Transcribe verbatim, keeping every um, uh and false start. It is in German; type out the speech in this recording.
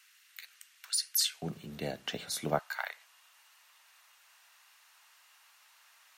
Position in der Tschechoslowakei.